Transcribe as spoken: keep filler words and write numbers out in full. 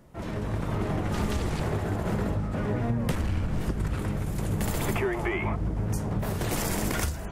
Securing B.